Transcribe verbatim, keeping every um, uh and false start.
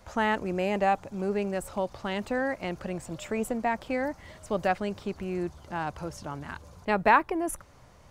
plant. We may end up moving this whole planter and putting some trees in back here. So we'll definitely keep you uh, posted on that. Now back in this